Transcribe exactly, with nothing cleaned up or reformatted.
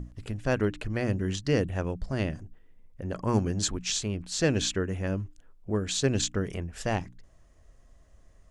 The Confederate commanders did have a plan, and the omens which seemed sinister to him were sinister in fact.